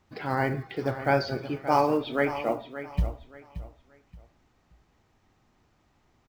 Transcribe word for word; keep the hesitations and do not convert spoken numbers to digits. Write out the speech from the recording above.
time to the present. He follows Rachel.